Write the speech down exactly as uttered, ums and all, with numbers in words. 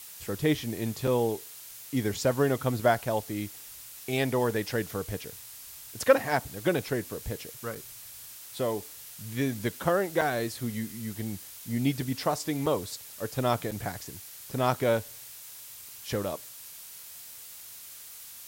rotation until either Severino comes back healthy and or they trade for a pitcher. It's going to happen. They're going to trade for a pitcher. Right. So the the current guys who you, you can you need to be trusting most are Tanaka and Paxton. Tanaka showed up.